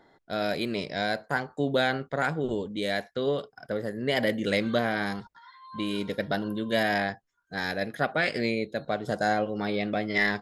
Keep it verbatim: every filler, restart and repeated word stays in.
eh, ini eh, Tangkuban Perahu. Dia tuh atau wisata ini ada di Lembang, di dekat Bandung juga. Nah, dan kenapa ini tempat wisata lumayan banyak